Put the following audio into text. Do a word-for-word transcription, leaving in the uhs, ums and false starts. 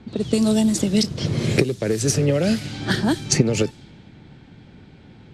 Pero tengo ganas de verte. ¿Qué le parece, señora? Ajá. Si nos retiramos.